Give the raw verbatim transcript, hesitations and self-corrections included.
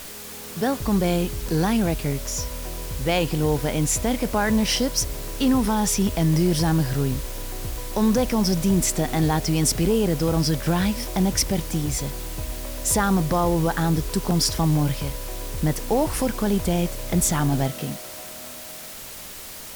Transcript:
Welkom bij Line Records. Wij geloven in sterke partnerships, innovatie en duurzame groei. Ontdek onze diensten en laat u inspireren door onze drive en expertise. Samen bouwen we aan de toekomst van morgen, met oog voor kwaliteit en samenwerking.